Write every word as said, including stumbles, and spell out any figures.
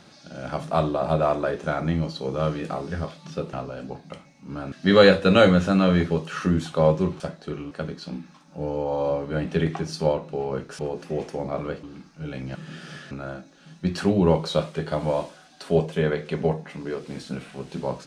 haft alla, hade alla i träning och så. Det har vi aldrig haft, så att alla är borta. Men vi var jättenöjda, men sen har vi fått sju skador sagt liksom. Och vi har inte riktigt svar på två, två, två och en halv veckor hur länge. Men vi tror också att det kan vara två, tre veckor bort som vi åtminstone får tillbaka.